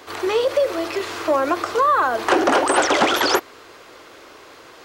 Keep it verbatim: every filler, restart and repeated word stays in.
Maybe we could form a club.